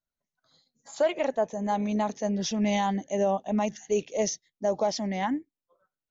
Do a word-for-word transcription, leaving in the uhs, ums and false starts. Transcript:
Zer gertatzen da min hartzen duzunean edo emaitzarik ez daukasunean?